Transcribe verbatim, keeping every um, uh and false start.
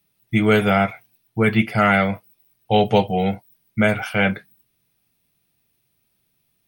ddiweddar wedi cael o bobl merched.